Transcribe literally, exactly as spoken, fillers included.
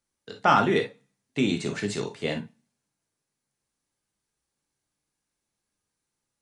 大略第九十九篇。